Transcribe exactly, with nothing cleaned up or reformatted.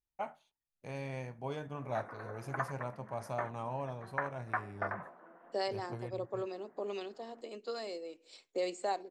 eh, voy entre un rato. Y a veces que ese rato pasa una hora, dos horas y bueno, Te después adelanta, viene. pero por lo menos, por lo menos estás atento de, de, de avisarle.